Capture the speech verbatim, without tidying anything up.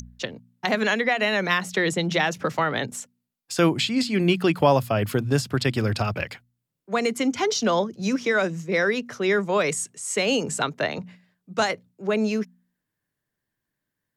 I have an undergrad and a master's in jazz performance. So she's uniquely qualified for this particular topic. When it's intentional, you hear a very clear voice saying something. But when you